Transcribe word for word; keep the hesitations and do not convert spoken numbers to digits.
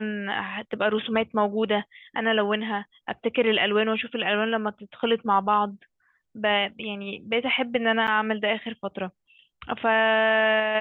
هتبقى رسومات موجودة أنا ألونها، أبتكر الألوان وأشوف الألوان لما تتخلط مع بعض. ب... يعني بقيت أحب إن أنا أعمل ده آخر فترة. ف